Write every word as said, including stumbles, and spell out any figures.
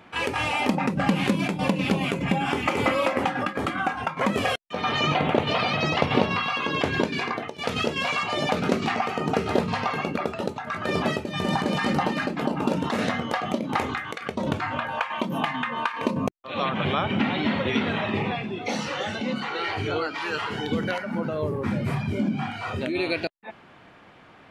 photo